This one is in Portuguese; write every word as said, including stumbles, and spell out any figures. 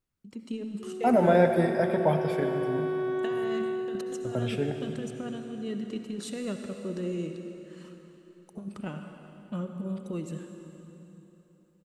Tem tempo pra Ah, não, chegar. mas é que, é que é quarta-feira, entendeu? É, eu tô Agora esperando, chega. eu tô esperando o dia de Titi chegar pra poder comprar alguma coisa.